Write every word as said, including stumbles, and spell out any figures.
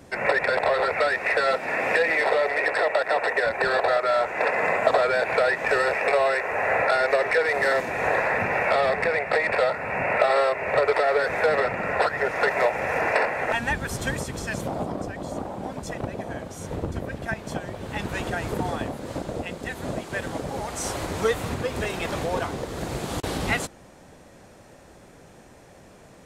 P K five S H, uh, yeah, you've, um, you've come back up again. You're about, uh, about S eight to S nine, and I'm getting, um, uh, I'm getting Peter um, at about S seven. Pretty good signal. And that was two successful contacts on ten megahertz to V K two and V K five, and definitely better reports with me being in the water. As